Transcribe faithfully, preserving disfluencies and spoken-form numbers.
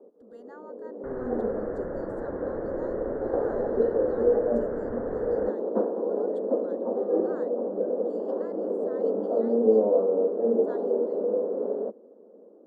ᱵᱮᱱᱟᱣ ᱟᱠᱟᱱ ᱱᱚᱣᱟ ᱪᱚᱞᱚᱛ ᱪᱤᱛᱟᱹᱨ ᱥᱟᱯᱲᱟᱣ ᱞᱮᱫᱟᱭ ᱟᱨ ᱜᱟᱭᱟᱱ ᱪᱤᱛᱟᱹᱨ ᱚᱞ ᱞᱮᱫᱟᱭ ᱢᱚᱱᱳᱡ ᱠᱩᱢᱟᱨ ᱟᱨ ᱜᱮ ᱟᱨᱮ ᱥᱟᱭ ᱮᱭᱟᱭ ᱜᱮᱞ ᱯᱩᱱ ᱥᱟᱹᱦᱤᱛ ᱨᱮ